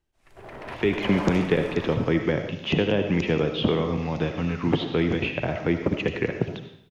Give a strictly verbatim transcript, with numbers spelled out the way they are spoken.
فکر می‌کنید در کتاب‌های بعدی چقدر می‌شود سراغ مادران روستایی و شهرهای کوچک رفت؟